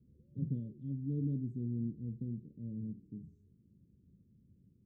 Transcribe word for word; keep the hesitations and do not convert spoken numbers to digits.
Okay, I've made my decision. I think I have to.